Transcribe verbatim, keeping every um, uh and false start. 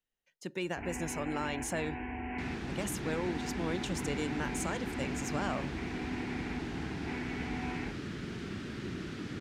to be that business online. So I guess we're all just more interested in that side of things as well.